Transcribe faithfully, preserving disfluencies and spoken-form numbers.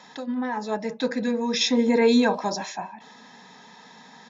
Tommaso ha detto che dovevo scegliere io cosa fare.